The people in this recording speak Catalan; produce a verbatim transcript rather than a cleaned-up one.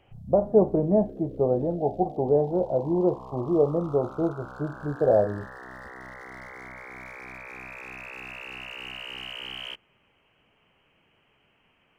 Va ser el primer escriptor de llengua portuguesa a viure exclusivament dels seus escrits literaris.